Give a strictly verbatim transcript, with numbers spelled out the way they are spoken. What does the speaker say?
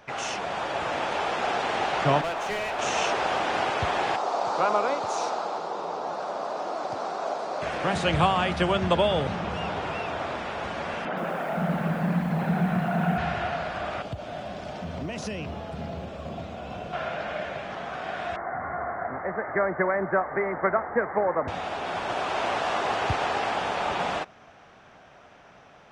Kovacic. Kramaric. Pressing high to win the ball. Messi. Is it going to end up being productive for them?